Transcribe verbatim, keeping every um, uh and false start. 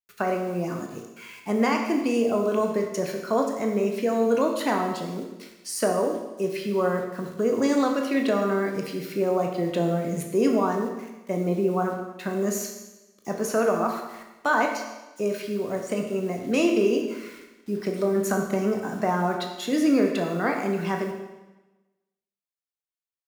fighting reality. And that can be a little bit difficult and may feel a little challenging. So if you are completely in love with your donor, if you feel like your donor is the one, then maybe you want to turn this episode off. But if you are thinking that maybe you could learn something about choosing your donor and you haven't